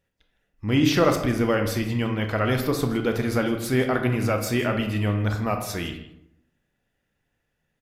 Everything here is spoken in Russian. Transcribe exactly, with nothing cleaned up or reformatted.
Мы еще раз призываем Соединенное Королевство соблюдать резолюции Организации Объединенных Наций.